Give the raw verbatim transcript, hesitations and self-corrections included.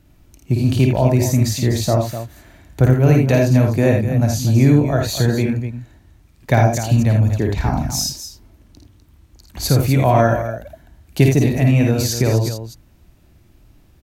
You can keep all these things to yourself, but it really does no good unless you are serving God's kingdom with your talents. So if you are gifted in any of those skills,